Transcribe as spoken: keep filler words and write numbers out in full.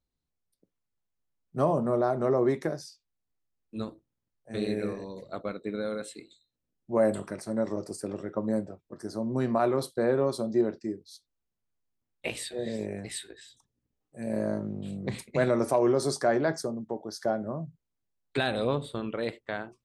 No, no la, no la ubicas. No, Eh, pero a partir de ahora sí. bueno, Calzones Rotos, te los recomiendo, porque son muy malos, pero son divertidos. Eso es, Eh, eso es. eh, bueno, los Fabulosos Cadillacs son un poco ska, ¿no? Claro, son resca.